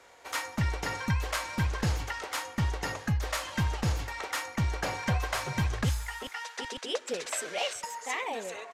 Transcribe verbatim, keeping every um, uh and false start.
D J Suresh Style.